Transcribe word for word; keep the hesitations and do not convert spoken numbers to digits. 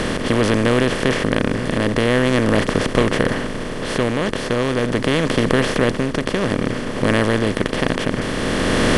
He was a noted fisherman and a daring and reckless poacher, so much so that the gamekeepers threatened to kill him whenever they could catch him.